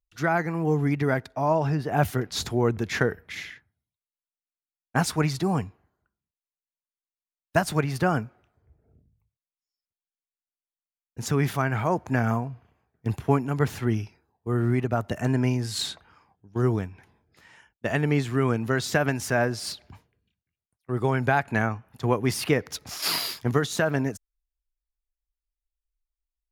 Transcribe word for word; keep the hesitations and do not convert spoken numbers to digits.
dragon will redirect all his efforts toward the church. That's what he's doing. That's what he's done. And so we find hope now in point number three, where we read about the enemy's ruin. The enemy's ruin. Verse seven says, we're going back now to what we skipped. In verse seven, it